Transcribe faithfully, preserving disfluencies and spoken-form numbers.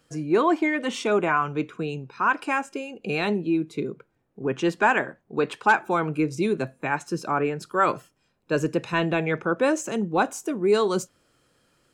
You'll hear the showdown between podcasting and YouTube. Which is better? Which platform gives you the fastest audience growth? Does it depend on your purpose? And what's the realistic